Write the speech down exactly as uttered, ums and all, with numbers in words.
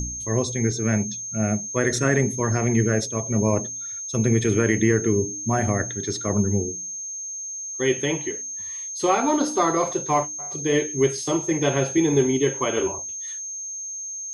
for hosting this event. Uh, quite exciting for having you guys talking about something which is very dear to my heart, which is carbon removal. Great, thank you. So I want to start off to talk today with something that has been in the media quite a lot.